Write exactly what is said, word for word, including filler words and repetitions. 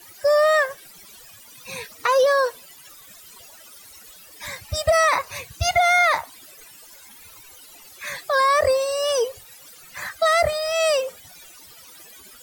Aku. Ayo. Tidak, tidak. Lari. Lari.